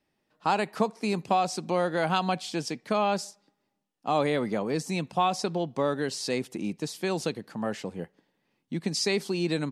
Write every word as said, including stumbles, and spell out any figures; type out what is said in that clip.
How to cook the Impossible Burger. How much does it cost? Oh, here we go. Is the Impossible Burger safe to eat? This feels like a commercial here. You can safely eat an